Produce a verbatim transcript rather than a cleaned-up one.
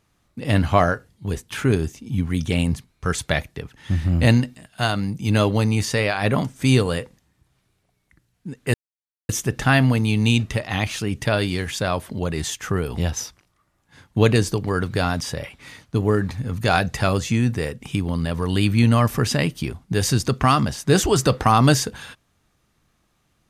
and heart with truth, you regain perspective. Mm-hmm. And, um, you know, when you say, I don't feel it, it's the time when you need to actually tell yourself what is true. Yes. What does the Word of God say? The Word of God tells you that He will never leave you nor forsake you. This is the promise. This was the promise